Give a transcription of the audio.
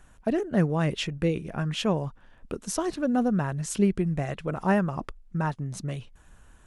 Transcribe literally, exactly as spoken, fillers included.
I don't know why it should be, I'm sure, but the sight of another man asleep in bed when I am up maddens me.